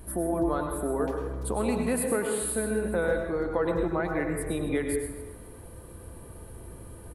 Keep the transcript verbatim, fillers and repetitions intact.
four one four. So only this person, uh, according to my grading scheme, gets